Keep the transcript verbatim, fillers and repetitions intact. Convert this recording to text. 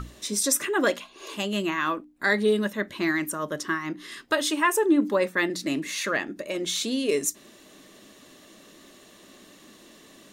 She's just kind of like hanging out, arguing with her parents all the time. But she has a new boyfriend named Shrimp, and she is